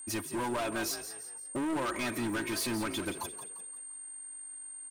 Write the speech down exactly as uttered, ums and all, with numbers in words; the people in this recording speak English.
if Will Levis or Anthony Richardson went to the